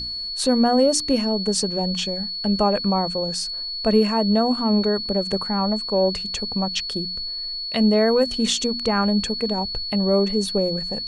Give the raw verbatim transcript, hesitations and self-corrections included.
Sir Melias beheld this adventure, and thought it marvellous, but he had no hunger, but of the crown of gold he took much keep. And therewith he stooped down and took it up, and rode his way with it.